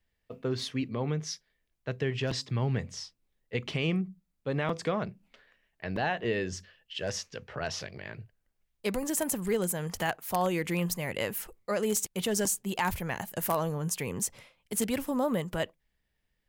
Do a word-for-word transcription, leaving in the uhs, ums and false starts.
those sweet moments, that they're just moments. It came, but now it's gone. And that is just depressing, man. It brings a sense of realism to that follow your dreams narrative, or at least it shows us the aftermath of following one's dreams. It's a beautiful moment, but